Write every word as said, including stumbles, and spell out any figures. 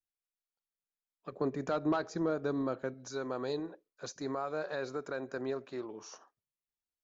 La quantitat màxima d'emmagatzemament estimada és de trenta mil quilos.